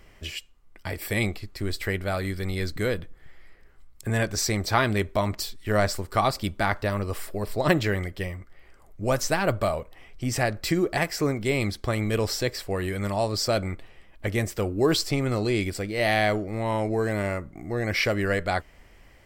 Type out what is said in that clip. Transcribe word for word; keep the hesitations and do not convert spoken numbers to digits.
I think, to his trade value than he is good. And then at the same time, they bumped Juraj Slafkovský back down to the fourth line during the game. What's that about? He's had two excellent games playing middle six for you, and then all of a sudden, against the worst team in the league, it's like, yeah, well, we're gonna we're gonna shove you right back.